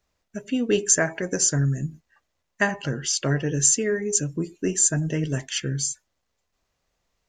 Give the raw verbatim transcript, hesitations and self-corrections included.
A few weeks after the sermon, Adler started a series of weekly Sunday lectures.